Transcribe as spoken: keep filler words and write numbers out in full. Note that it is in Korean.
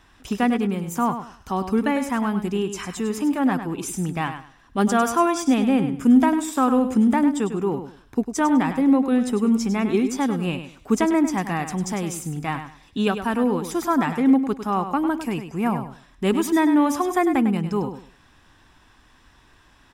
비가 내리면서 더 돌발 상황들이 자주 생겨나고 있습니다. 먼저 서울 시내는 분당수서로 분당 쪽으로 복정 나들목을 조금 지난 일 차로에 고장난 차가 정차해 있습니다. 이 여파로 수서 나들목부터 꽉 막혀 있고요. 내부순환로 성산 방면도